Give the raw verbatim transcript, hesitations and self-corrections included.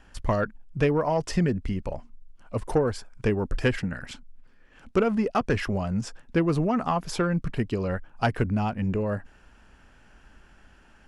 part, they were all timid people. Of course, they were petitioners. But of the uppish ones, there was one officer in particular I could not endure.